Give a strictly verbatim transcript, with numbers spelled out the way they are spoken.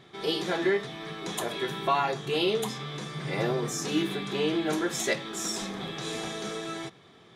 eight hundred after five games, and we'll see you for game number six.